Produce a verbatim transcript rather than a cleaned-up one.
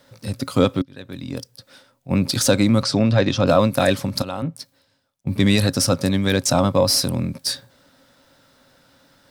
hat der Körper rebelliert. Und ich sage immer, Gesundheit ist halt auch ein Teil vom Talent. Und bei mir hat das halt dann nicht mehr zusammenpassen und